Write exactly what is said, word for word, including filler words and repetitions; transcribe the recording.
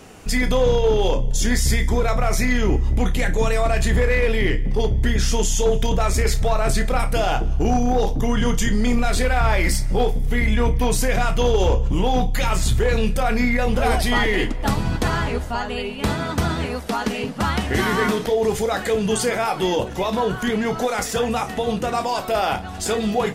Se segura, Brasil, porque agora é hora de ver ele, o bicho solto das esporas de prata, o orgulho de Minas Gerais, o filho do Cerrado, Lucas Ventania Andrade. Eu falei, então tá, eu falei, aham, eu falei, vai. Ele vem no touro furacão do Cerrado, com a mão firme e o coração na ponta da bota. São oito